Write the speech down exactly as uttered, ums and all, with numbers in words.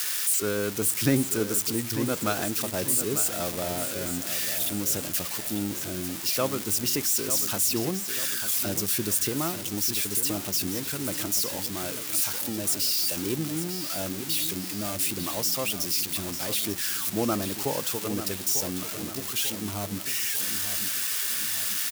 Das, äh, das klingt, das klingt hundertmal einfacher als es ist, aber ähm, du musst halt einfach gucken. Ähm, ich glaube, das Wichtigste ist Passion, also für das Thema. Du musst dich für das Thema passionieren können. Da kannst du auch mal faktenmäßig daneben liegen. Ähm, ich bin immer viel im Austausch. Also ich gebe dir mal ein Beispiel. Mona, meine Co-Autorin, mit der wir zusammen ein Buch geschrieben haben.